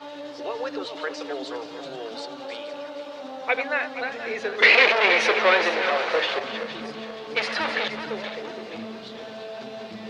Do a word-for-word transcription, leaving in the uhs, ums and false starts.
What would those principles or rules be? I mean, that, that is a really surprising hard question. It's tough.